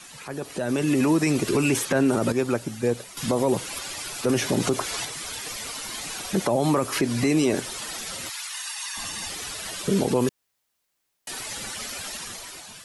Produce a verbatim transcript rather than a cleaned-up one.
حاجه بتعمل لي لودنج تقول لي استنى انا بجيب لك الداتا. ده غلط، ده مش منطقي. انت عمرك في الدنيا الموضوع